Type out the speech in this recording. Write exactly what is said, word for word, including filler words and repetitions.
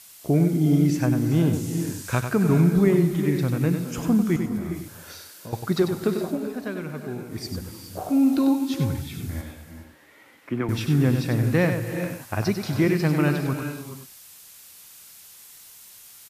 공이이사님이 가끔 농부의 인기를 전하는 촌부입니다. 엊그제부터 콩 타작을 하고 있습니다. 콩도 식물이죠. 귀농 오십 년 차인데 아직 기계를 장만하지 못한